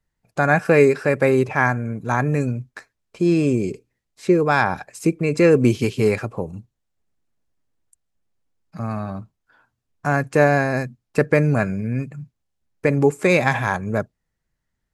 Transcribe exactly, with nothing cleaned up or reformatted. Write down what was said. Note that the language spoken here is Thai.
ตอนนั้นเคยเคยไปทานร้านหนึ่งที่ชื่อว่า Signature บี เค เค ครับผมเอ่ออาจจะจะเป็นเหมือนเป็นบุฟเฟ่อาหารแบบ